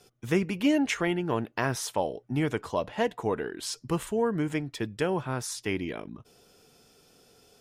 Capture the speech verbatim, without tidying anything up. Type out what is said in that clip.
They began training on asphalt near the club headquarters before moving to Doha Stadium.